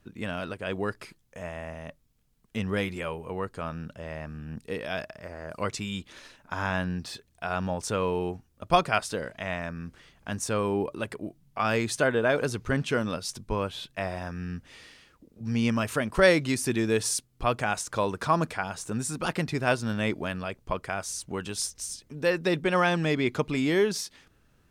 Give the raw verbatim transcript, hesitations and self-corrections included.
you know, like I work uh, in radio, I work on um, uh, uh, R T E, and I'm also a podcaster. Um, and so, like, I started out as a print journalist, but um, me and my friend Craig used to do this podcast called the Comic Cast, and this is back in two thousand eight when like podcasts were just they, they'd been around maybe a couple of years,